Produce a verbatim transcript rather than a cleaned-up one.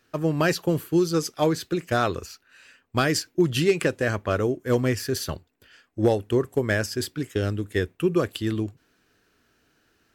estavam mais confusas ao explicá-las. Mas o dia em que a Terra parou é uma exceção. O autor começa explicando que é tudo aquilo